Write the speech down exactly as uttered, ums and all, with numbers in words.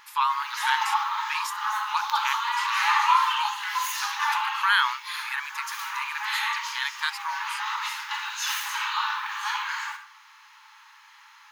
Following effects based on what happens to the crown, the enemy takes a negative mechanic test rolls.